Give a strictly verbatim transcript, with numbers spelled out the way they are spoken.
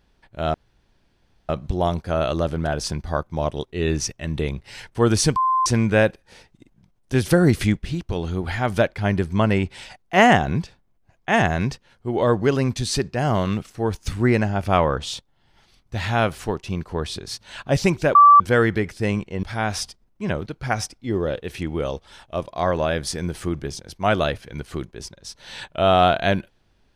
uh, uh, Blanca eleven Madison Park model is ending, for the simple reason that there's very few people who have that kind of money and and who are willing to sit down for three and a half hours to have fourteen courses. I think that was a very big thing in past, you know, the past era, if you will, of our lives in the food business, my life in the food business. Uh, and